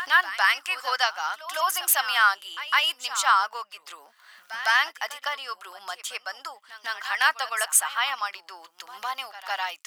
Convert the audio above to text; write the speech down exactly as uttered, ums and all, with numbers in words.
ನಾನ್ ಬ್ಯಾಂಕಿಗೆ ಹೋದಾಗ ಕ್ಲೋಸಿಂಗ್ ಸಮಯ ಆಗಿ ಐದ್ ನಿಮಿಷ ಆಗೋಗಿದ್ರು ಬ್ಯಾಂಕ್ ಅಧಿಕಾರಿಯೊಬ್ರು ಮಧ್ಯೆ ಬಂದು ನಂಗ್ ಹಣ ತಗೊಳಕ್ ಸಹಾಯ ಮಾಡಿದ್ದು ತುಂಬಾನೇ ಉಪಕಾರ ಆಯ್ತು.